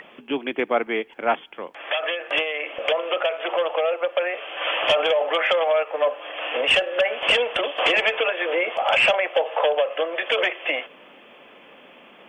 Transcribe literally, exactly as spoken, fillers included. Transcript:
উদ্যোগ নিতে পারবে রাষ্ট্র। তাদের যে দণ্ড কার্যকর করার ব্যাপারে তাদের অগ্রসর হওয়ার কোনো নিষেধ নাই, কিন্তু এর ভিতরে যদি আসামি পক্ষ বা দণ্ডিত ব্যক্তি